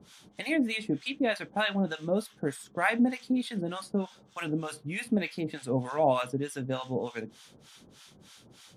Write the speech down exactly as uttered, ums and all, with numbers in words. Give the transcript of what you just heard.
And here's the issue. P P Is are probably one of the most prescribed medications and also one of the most used medications overall, as it is available over the